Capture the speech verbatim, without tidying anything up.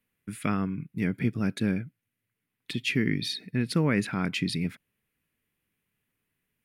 um, you know, people had to to choose, and it's always hard choosing. If